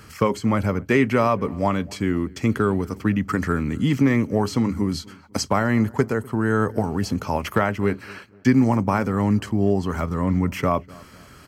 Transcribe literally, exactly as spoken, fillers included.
folks who might have a day job but wanted to tinker with a three D printer in the evening, or someone who's aspiring to quit their career, or a recent college graduate, didn't want to buy their own tools or have their own wood shop.